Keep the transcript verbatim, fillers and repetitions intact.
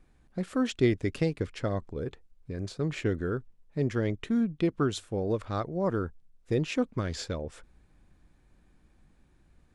I first ate the cake of chocolate, then some sugar, and drank two dippers full of hot water, then shook myself.